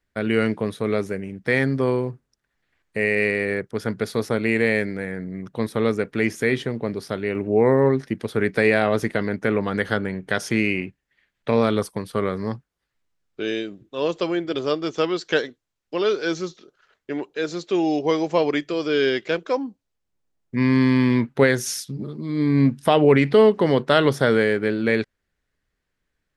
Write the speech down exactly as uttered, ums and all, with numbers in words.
Salió en consolas de Nintendo. Eh, pues empezó a salir en, en consolas de PlayStation cuando salió el World. Y pues ahorita ya básicamente lo manejan en casi todas las consolas, ¿no? Sí, no, está muy interesante. ¿Sabes qué? ¿Cuál es, ese es, ese es tu juego favorito de Capcom? Mm, pues mm, favorito como tal, o sea, de, del, del